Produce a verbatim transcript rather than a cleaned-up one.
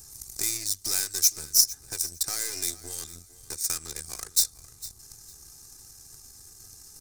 These blandishments have entirely won the family heart.